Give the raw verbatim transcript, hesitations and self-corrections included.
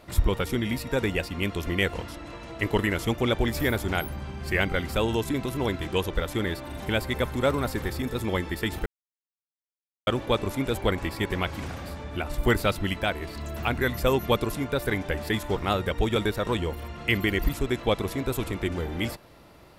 explotación ilícita de yacimientos mineros. En coordinación con la Policía Nacional, se han realizado doscientas noventa y dos operaciones en las que capturaron a setecientas noventa y seis personas, cuatrocientas cuarenta y siete máquinas. Las fuerzas militares han realizado cuatrocientas treinta y seis jornadas de apoyo al desarrollo en beneficio de cuatrocientas ochenta y nueve mil